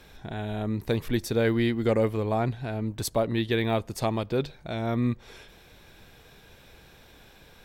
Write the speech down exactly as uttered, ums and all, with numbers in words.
Um, thankfully today we, we got over the line, um, despite me getting out at the time I did. Um,